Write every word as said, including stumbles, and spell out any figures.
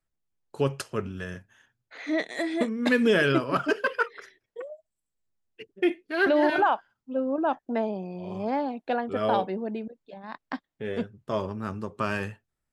โคตรทนเลยไม่เหนื่อยเหรอ รู้หรอกรู้หรอกแหมอ๋อกำลังจะแล้วตอบไปพอดีเมื่อกี้ เออต่อคำถามต่อไป